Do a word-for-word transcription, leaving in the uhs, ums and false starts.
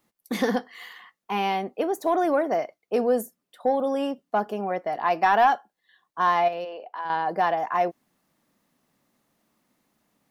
And it was totally worth it. It was totally fucking worth it. I got up. I uh, got a, I